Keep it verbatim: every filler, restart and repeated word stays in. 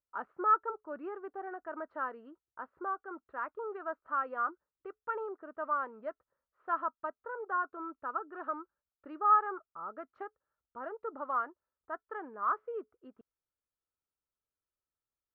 अस्माकं कोरियर् वितरणकर्मचारी अस्माकं ट्र्याकिङ्ग् व्यवस्थायां टिप्पणीं कृतवान् यत् सः पत्रं दातुं तव गृहं त्रिवारम् आगच्छत्, परन्तु भवान् तत्र नासीत् इति।